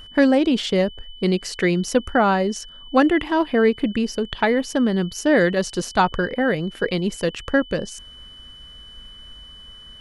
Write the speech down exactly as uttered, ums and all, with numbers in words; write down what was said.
Her ladyship, in extreme surprise, wondered how Harry could be so tiresome and absurd as to stop her airing for any such purpose.